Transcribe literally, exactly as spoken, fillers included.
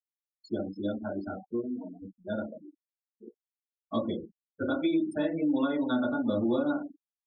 siang-siang hari Sabtu ngomong sejarah tadi. Oke, tetapi saya ingin mulai mengatakan bahwa